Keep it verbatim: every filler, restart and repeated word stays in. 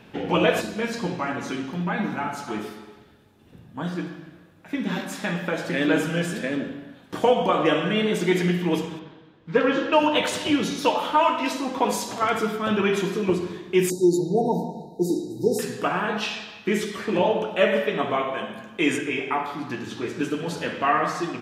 But let's let's combine it. So you combine that with, I think they had ten first team players missing. ten. Pogba, their main instigating midfielders. There is no excuse. So how do you still conspire to find a way to still lose? It's, it's one of is it this badge, this club, everything about them is a absolute disgrace. It's the most embarrassing